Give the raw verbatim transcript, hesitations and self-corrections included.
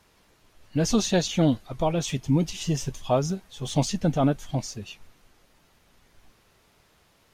L'association a par la suite modifié cette phrase sur son site internet français.